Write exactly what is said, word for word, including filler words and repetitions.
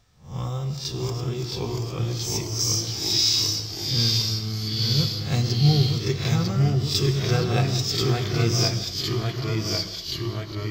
One, two, three, four, five, six. Mm. And move the camera to the left, to the left, to the left, to the left.